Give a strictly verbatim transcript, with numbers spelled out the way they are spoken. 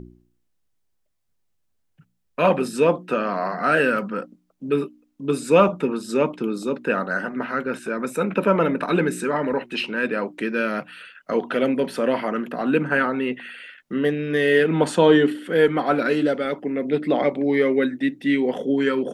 اه بالظبط. آه ب- ب- بالظبط بالظبط بالظبط، يعني اهم حاجه السباحه. بس انت فاهم، انا متعلم السباحه ما روحتش نادي او كده او الكلام ده. بصراحه انا متعلمها يعني من المصايف مع العيله بقى. كنا بنطلع ابويا ووالدتي واخويا